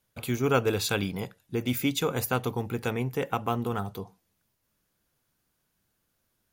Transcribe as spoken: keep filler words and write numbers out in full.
Alla chiusura delle saline, l'edificio è stato completamente abbandonato.